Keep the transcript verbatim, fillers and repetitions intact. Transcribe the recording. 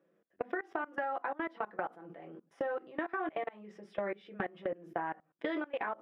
But first, Fonzo, I want to talk about something. So, you know how in Anna Yusa's story she mentions that feeling on the outside